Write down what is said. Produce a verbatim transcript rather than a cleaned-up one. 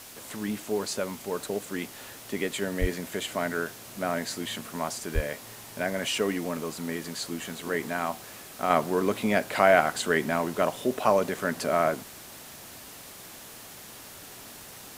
three four seven four toll free to get your amazing fish finder mounting solution from us today. And I'm going to show you one of those amazing solutions right now. Uh, we're looking at kayaks right now. We've got a whole pile of different uh,